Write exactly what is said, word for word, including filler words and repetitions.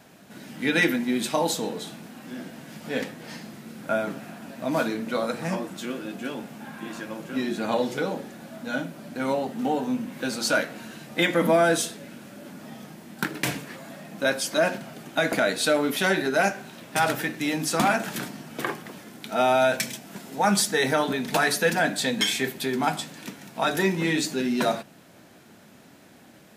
You can even use hole saws. Yeah. Yeah. Um, I might even dry the hand. Hole drill, uh, drill. Use a hole drill. Use a hole drill. You know, they're all more than, as I say, improvise. That's that. Okay, so we've showed you that, how to fit the inside. Uh, once they're held in place, they don't tend to shift too much. I then use the uh,